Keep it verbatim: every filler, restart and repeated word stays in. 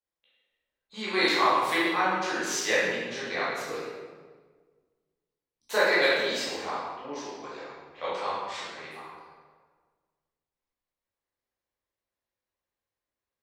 亦未尝非安置贤民之良策也。在这个地球上，多数国家嫖娼是违法的。